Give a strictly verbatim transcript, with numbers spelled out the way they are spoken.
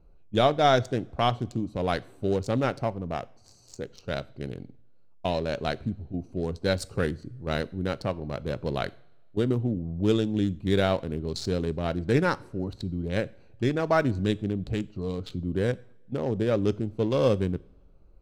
Y'all guys think prostitutes are like forced. I'm not talking about sex trafficking and all that, like people who force. That's crazy, right? We're not talking about that. But like women who willingly get out and they go sell their bodies, they're not forced to do that. They nobody's making them take drugs to do that. No, they are looking for love. And